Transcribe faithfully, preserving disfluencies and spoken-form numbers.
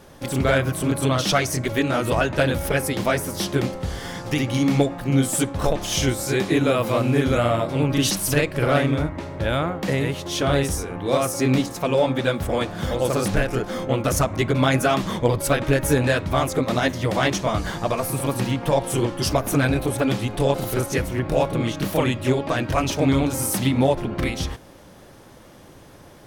Wie zum Geil willst du mit so einer Scheiße gewinnen? Also halt deine Fresse, ich weiß, das stimmt. Diggi, Mocknüsse, Kopfschüsse, Illa Vanilla und ich Zweckreime. Ja, echt scheiße. Du hast hier nichts verloren wie dein Freund, außer das Battle. Und das habt ihr gemeinsam. Eure zwei Plätze in der Advance könnte man eigentlich auch einsparen. Aber lass uns mal zum Deep Talk zurück. Du schmatzt in deinen Intros, wenn du die Torte frisst. Jetzt reporte mich, du Vollidiot. Ein Punch vor mir und es ist wie Mord, du Bitch.